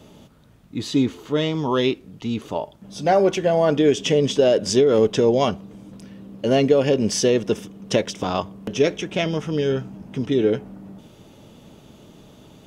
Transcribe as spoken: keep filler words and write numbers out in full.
you see frame rate default. So now what you're going to want to do is change that zero to a one. And then go ahead and save the text file. Eject your camera from your computer.